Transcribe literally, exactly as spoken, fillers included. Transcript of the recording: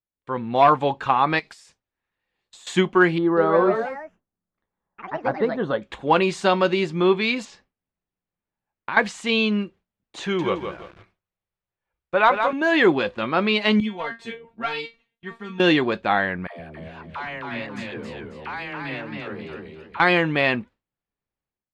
from Marvel Comics. Superheroes. I think, I think there's like twenty some of these movies. I've seen two, two of them. them. But I'm but familiar I'm... with them. I mean, and you are too, right? You're familiar with Iron Man. Iron Man two. Iron Man three. Iron Man